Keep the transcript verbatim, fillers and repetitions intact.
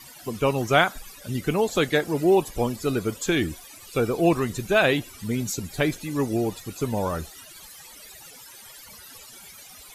McDonald's app, and you can also get rewards points delivered too, so that ordering today means some tasty rewards for tomorrow.